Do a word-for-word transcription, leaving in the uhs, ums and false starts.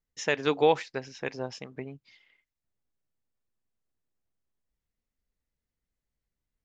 séries. Eu gosto dessas séries assim, bem.